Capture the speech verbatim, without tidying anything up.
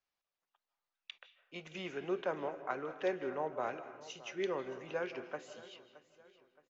Ils vivent notamment à l'hôtel de Lamballe situé dans le village de Passy.